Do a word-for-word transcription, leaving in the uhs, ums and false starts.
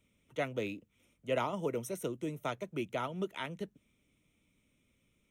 trang bị. Do đó, hội đồng xét xử tuyên phạt các bị cáo mức án thích